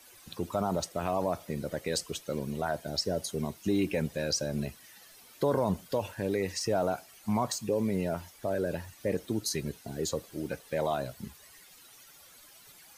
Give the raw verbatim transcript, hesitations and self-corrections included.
kun Kanadasta vähän avattiin tätä keskustelua, niin lähdetään sieltä suunnalta liikenteeseen, niin Toronto, eli siellä Max Domi ja Tyler Bertuzzi, nyt nämä isot uudet pelaajat, niin